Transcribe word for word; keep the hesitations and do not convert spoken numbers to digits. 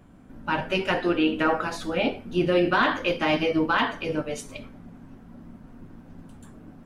Partekaturik daukazue gidoi bat eta eredu bat edo beste.